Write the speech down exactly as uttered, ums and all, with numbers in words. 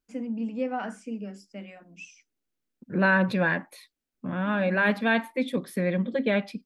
seni bilge ve asil gösteriyormuş. Lacivert. Ay, laciverti de çok severim. Bu da gerçek